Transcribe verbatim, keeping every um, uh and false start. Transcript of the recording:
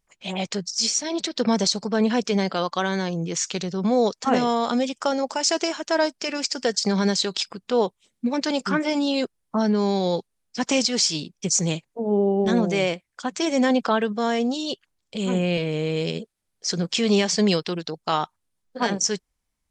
えっと、実際にちょっとまだ職場に入ってないからわからないんですけれども、たはい。だ、アメリカの会社で働いてる人たちの話を聞くと、もう本当にうん。完全に、あの、家庭重視ですね。なのおー。で、家庭で何かある場合に、はい。えー、その急に休みを取るとか、はい。あそう